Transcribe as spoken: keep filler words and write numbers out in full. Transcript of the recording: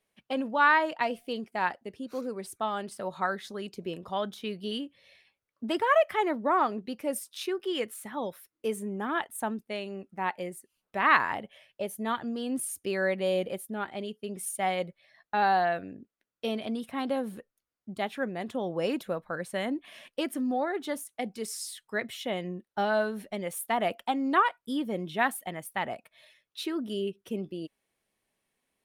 And why I think that the people who respond so harshly to being called cheugy, they got it kind of wrong because cheugy itself is not something that is bad. It's not mean-spirited. It's not anything said um, in any kind of detrimental way to a person. It's more just a description of an aesthetic and not even just an aesthetic. Cheugy can be